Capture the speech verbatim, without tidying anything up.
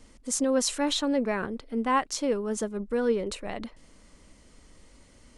The snow was fresh on the ground, and that too was of a brilliant red.